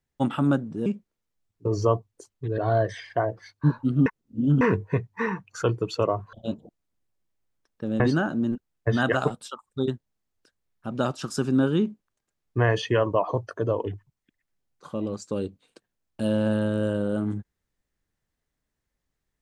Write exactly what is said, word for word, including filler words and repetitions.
ومحمد. بالظبط، عاش عاش. وصلت بسرعة. تمام ماشي بينا من انا ماشي هبدا ياخد. احط شخصيه هبدا احط شخصيه في دماغي. ماشي يلا أحط كده وقول. خلاص طيب. آم...